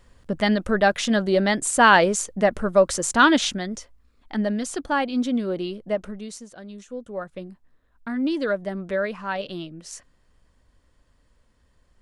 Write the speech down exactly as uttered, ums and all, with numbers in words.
But then the production of the immense size that provokes astonishment and the misapplied ingenuity that produces unusual dwarfing are neither of them very high aims.